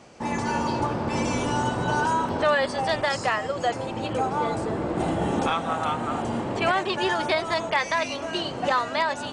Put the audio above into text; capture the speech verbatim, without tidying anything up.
这位是正在赶路的皮皮鲁先生。好好好好。请问皮皮鲁先生赶到营地有没有信